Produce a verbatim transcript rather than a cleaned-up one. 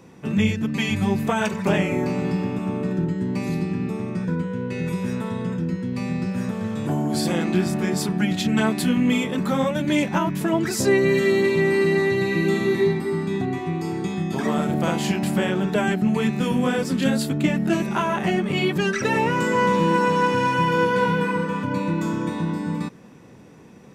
beneath the Beagle fighter planes. Whose hand is this reaching out to me and calling me out from the sea? But what if I should fail and dive in with the whales and just forget that I am even there?